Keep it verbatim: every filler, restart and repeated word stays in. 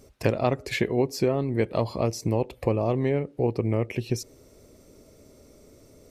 Der Arktische Ozean wird auch als Nordpolarmeer oder Nördliches